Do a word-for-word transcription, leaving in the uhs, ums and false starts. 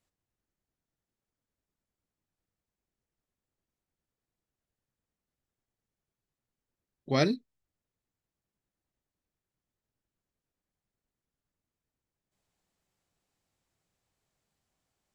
¿Cuál?